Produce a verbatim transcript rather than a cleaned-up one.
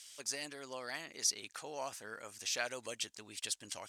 Alexander Laurent is a co-author of The Shadow Budget that we've just been talking